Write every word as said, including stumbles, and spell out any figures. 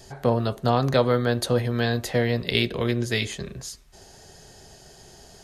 backbone of non-governmental humanitarian aid organizations.